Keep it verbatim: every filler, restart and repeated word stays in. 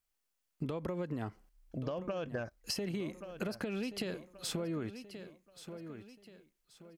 Доброго дня. Доброго дня. Сергей, расскажите свою...